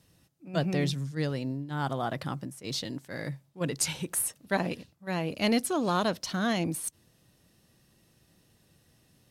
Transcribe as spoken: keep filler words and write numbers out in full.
but mm-hmm. there's really not a lot of compensation for what it takes. Right, right. And it's a lot of times